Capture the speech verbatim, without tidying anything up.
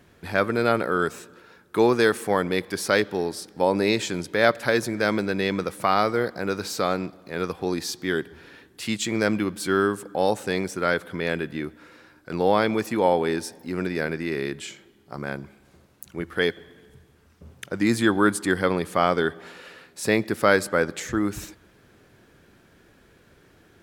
heaven and on earth. Go therefore and make disciples of all nations, baptizing them in the name of the Father and of the Son and of the Holy Spirit, teaching them to observe all things that I have commanded you. And lo, I am with you always, even to the end of the age. Amen. We pray. Are these your words, dear Heavenly Father, sanctified by the truth